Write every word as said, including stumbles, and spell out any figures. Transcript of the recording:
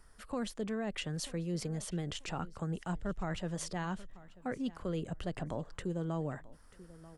Of course, the directions for using a cement chuck on the upper part of a staff are equally applicable to the lower.